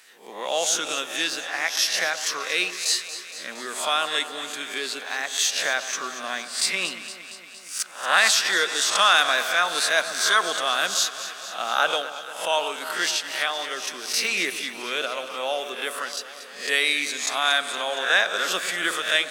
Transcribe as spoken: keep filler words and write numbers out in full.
We're also going to visit Acts chapter eight, and we're finally going to visit Acts chapter nineteen. Last year at this time, I found this happen several times. Uh, I don't follow the Christian calendar to a T, if you would. I don't know all the different days and times and all of that, but there's a few different things